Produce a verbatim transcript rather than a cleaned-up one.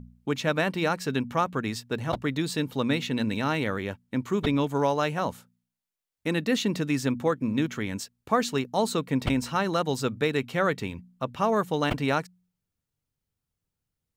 which have antioxidant properties that help reduce inflammation in the eye area, improving overall eye health. In addition to these important nutrients, parsley also contains high levels of beta-carotene, a powerful antioxidant